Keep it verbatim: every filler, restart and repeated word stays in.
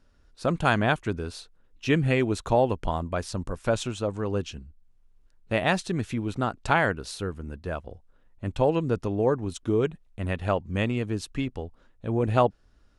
Sometime after this, Jim Hay was called upon by some professors of religion. They asked him if he was not tired of serving the devil, and told him that the Lord was good and had helped many of his people and would help